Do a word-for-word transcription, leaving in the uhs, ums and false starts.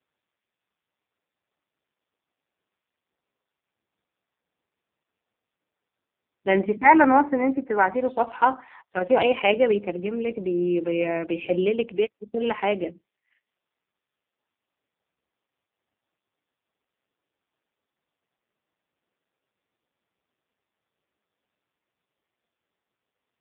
ده انت فعلا وقت ان انت بتبعتي له صفحه، تبعتي له اي حاجه بيترجم لك، بي بي بيحل لك، بيعمل كل حاجه.